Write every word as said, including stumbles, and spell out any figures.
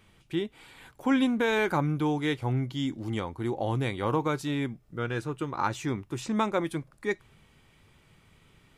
콜린 벨 감독의 경기 운영 그리고 언행 여러 가지 면에서 좀 아쉬움 또 실망감이 좀 꽤